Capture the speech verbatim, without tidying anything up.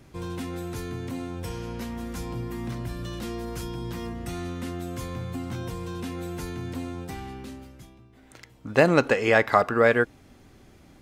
Then let the A I copywriter